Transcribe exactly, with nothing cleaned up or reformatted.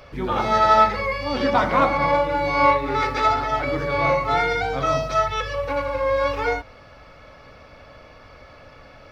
Più avanti. Non si fa capo. A gauche à droite. Avant.